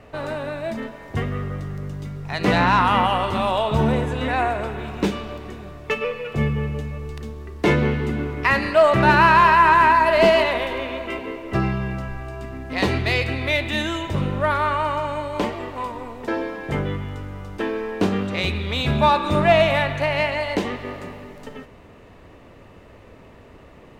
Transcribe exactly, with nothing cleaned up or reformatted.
And I'll always love you. And nobody can make me do wrong. Take me for granted.